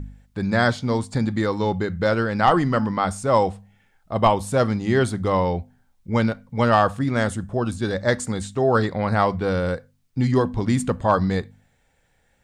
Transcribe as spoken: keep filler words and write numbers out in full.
The nationals tend to be a little bit better. And I remember myself about seven years ago when one of our freelance reporters did an excellent story on how the New York Police Department